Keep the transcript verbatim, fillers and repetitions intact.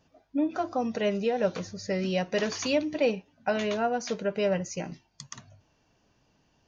Nunca comprendió lo que sucedía, pero siempre agregaba su propia versión.